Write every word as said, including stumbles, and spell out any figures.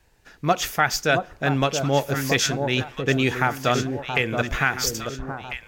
much faster much and much more efficiently than you have done in the past.